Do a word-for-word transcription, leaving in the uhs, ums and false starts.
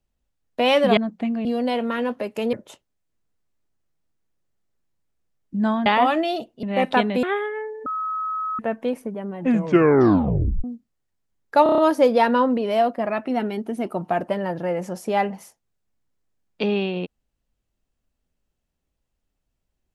Pedro Ya no tengo. y un hermano pequeño. No, ya. Pony y ¿De Peppa quién es? Pig. Peppa Pig se llama Joe. ¿Cómo se llama un video que rápidamente se comparte en las redes sociales? Eh,